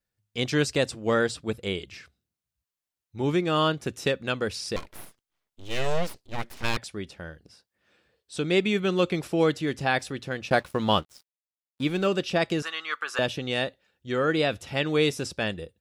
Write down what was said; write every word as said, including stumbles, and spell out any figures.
Interest gets worse with age. Moving on to tip number six. Use your tax returns. So maybe you've been looking forward to your tax return check for months. Even though the check isn't in your possession yet, you already have ten ways to spend it.